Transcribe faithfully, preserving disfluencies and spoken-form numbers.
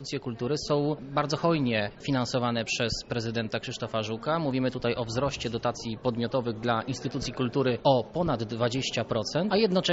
Instytucje kultury są bardzo hojnie finansowane przez prezydenta Krzysztofa Żuka. Mówimy tutaj o wzroście dotacji podmiotowych dla instytucji kultury o ponad dwadzieścia procent, a jednocześnie